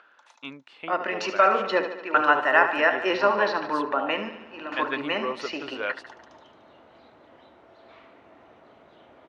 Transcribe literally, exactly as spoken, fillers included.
El principal objectiu en la teràpia és el desenvolupament i l'enfortiment psíquic.